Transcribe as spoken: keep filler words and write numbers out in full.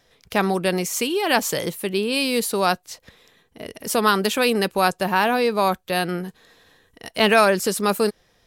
kan modernisera sig. För det är ju så att, som Anders var inne på, att det här har ju varit en, en rörelse som har funnits